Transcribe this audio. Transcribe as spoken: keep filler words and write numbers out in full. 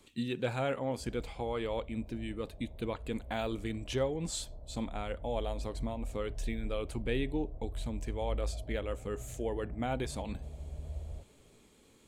I det här avsnittet har jag intervjuat ytterbacken Alvin Jones, som är A-landslagsman för Trinidad och Tobago och som till vardags spelar för Forward Madison.